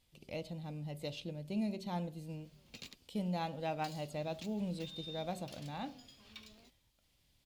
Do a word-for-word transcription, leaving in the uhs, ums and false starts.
Die Eltern haben halt sehr schlimme Dinge getan mit diesen Kindern oder waren halt selber drogensüchtig oder was auch immer.